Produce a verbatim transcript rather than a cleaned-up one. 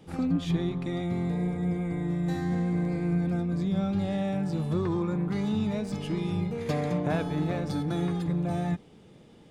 from shaking. And I'm as young as a fool and green as a tree, happy as a man can die.